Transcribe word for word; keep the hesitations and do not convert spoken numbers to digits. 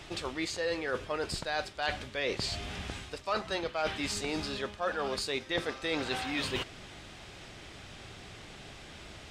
to resetting your opponent's stats back to base. The fun thing about these scenes is your partner will say different things if you use the